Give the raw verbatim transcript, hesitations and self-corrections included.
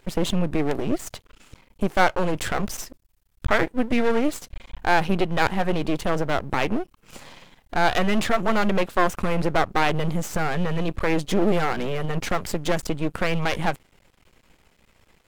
conversation would be released. He thought only Trump's part would be released. Uh, he did not have any details about Biden. Uh, and then Trump went on to make false claims about Biden and his son, and then he praised Giuliani, and then Trump suggested Ukraine might have